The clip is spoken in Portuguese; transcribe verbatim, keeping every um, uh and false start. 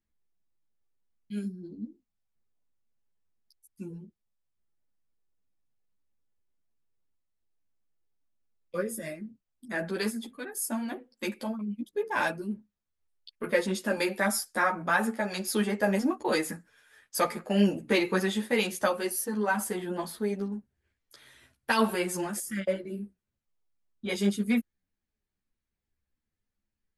Uhum. Sim. Pois é. É a dureza de coração, né? Tem que tomar muito cuidado, porque a gente também tá, tá basicamente sujeito à mesma coisa, só que com pe- coisas diferentes. Talvez o celular seja o nosso ídolo, talvez uma série, e a gente vive.